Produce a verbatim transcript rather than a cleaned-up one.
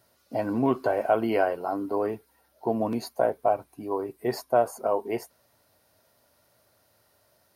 En multaj aliaj landoj komunistaj partioj estas aŭ estis.